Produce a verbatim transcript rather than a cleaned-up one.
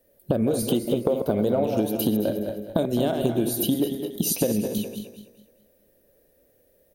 La mosquée comporte un mélange de style indien et de style islamique.